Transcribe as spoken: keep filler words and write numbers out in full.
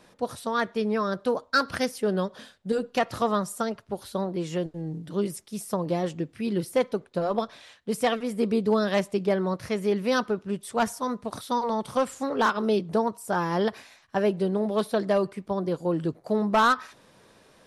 pour cent, atteignant un taux impressionnant de quatre-vingt-cinq pour cent des jeunes Druzes qui s'engagent depuis le sept octobre. Le service des Bédouins reste également très élevé. Un peu plus de soixante pour cent d'entre eux font l'armée dans Tsahal, avec de nombreux soldats occupant des rôles de combat.